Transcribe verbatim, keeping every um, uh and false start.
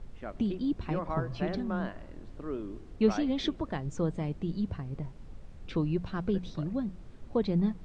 第一排恐惧症呢？有些人是不敢坐在第一排的，出于怕被提问，或者呢